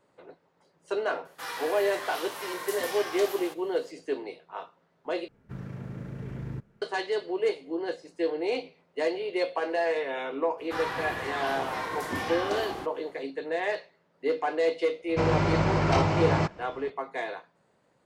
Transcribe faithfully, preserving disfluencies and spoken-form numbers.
Senang. Orang yang tak reti internet pun dia boleh guna sistem ni. Ha. Mari kita saja boleh guna sistem ni. Janji dia pandai uh, login dekat uh, komputer, login kat internet. Dia pandai chatting dengan Facebook, dah okey lah. Dah boleh pakai lah.